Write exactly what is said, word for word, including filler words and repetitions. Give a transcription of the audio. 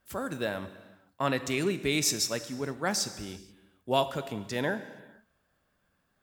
Refer to them on a daily basis like you would a recipe while cooking dinner,